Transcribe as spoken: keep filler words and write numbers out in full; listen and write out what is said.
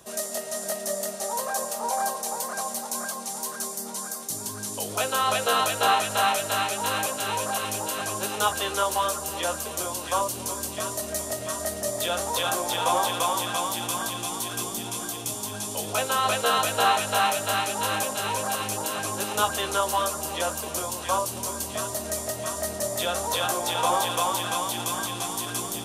When I, when I, when I, when I, when I, when I, when I, there's nothing I want, just to move on. Just, just, move on. When I, when I, when I, when I, when I, when I, there's nothing I want, just to move on. Just, just move on.